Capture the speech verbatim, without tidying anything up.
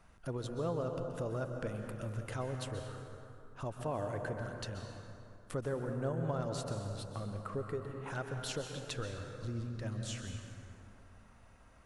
I was well up the left bank of the Cowlitz River. How far I could not tell, for there were no milestones on the crooked, half-obstructed trail leading downstream.